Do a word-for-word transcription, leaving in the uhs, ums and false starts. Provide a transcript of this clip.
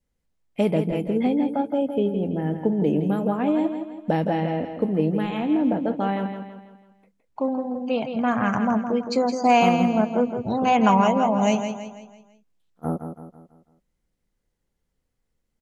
Ê, đợt này tôi thấy nó có cái phim gì mà cung điện ma quái á, bà bà cung điện ma ám á, bà có coi không? Cung điện ma ám mà tôi chưa Ờ, xem nhưng mà tôi cũng nghe nói rồi. ờ,